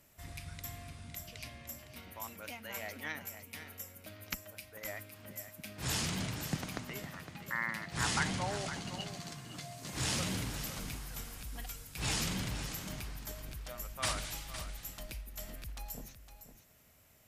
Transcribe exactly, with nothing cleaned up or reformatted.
Con birthday à nhá. Birthday à. À, à bạn cô, bạn cô. Cho nó thôi.